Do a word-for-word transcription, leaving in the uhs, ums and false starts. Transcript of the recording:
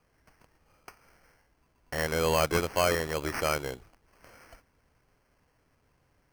And it'll identify you and you'll be signed in.